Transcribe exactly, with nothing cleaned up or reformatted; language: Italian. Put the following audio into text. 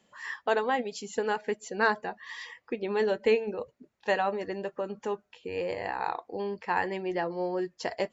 oramai mi ci sono affezionata, quindi me lo tengo, però mi rendo conto che uh, un cane mi dà molto, cioè è